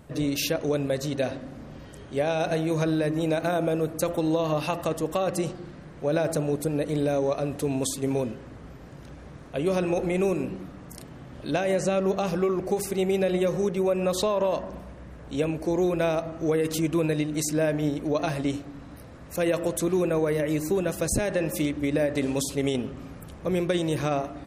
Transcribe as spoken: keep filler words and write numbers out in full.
شأوا مجيدا يا أيها الذين آمنوا اتقوا الله حق تقاته ولا تموتن إلا وأنتم مسلمون أيها المؤمنون لا يزال أهل الكفر من اليهود والنصارى يمكرون ويكيدون للإسلام وأهله فيقتلون ويعيثون فسادا في بلاد المسلمين ومن بينها